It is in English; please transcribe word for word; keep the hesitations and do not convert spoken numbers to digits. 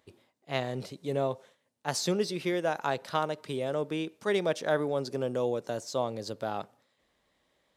And, you know, as soon as you hear that iconic piano beat, pretty much everyone's going to know what that song is about.